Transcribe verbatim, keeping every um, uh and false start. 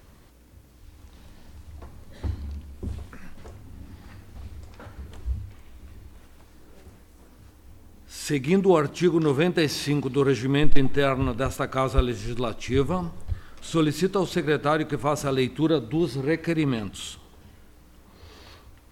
Seguindo o artigo noventa e cinco do regimento interno desta Casa Legislativa, solicito ao secretário que faça a leitura dos requerimentos.